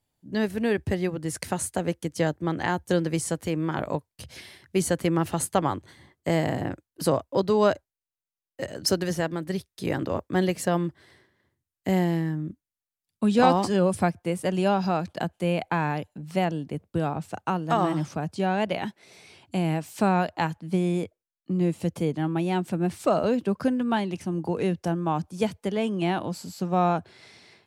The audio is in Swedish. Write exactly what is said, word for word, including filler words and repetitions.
Nu, för nu är det periodisk fasta, vilket gör att man äter under vissa timmar och vissa timmar fastar man. Eh, så, och då, eh, så det vill säga att man dricker ju ändå. Men liksom... Eh, och jag ja. tror faktiskt, eller jag har hört att det är väldigt bra för alla ja. människor att göra det. Eh, för att vi nu för tiden, om man jämför med förr, då kunde man liksom gå utan mat jättelänge och så, så var...